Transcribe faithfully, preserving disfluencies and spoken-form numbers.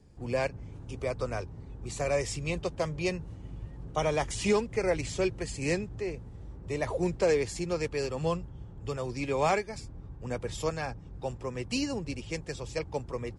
vehicular y peatonal. Mis agradecimientos también para la acción que realizó el presidente de la Junta de Vecinos de Pedro Montt, don Audilio Vargas, una persona comprometida, un dirigente social comprometido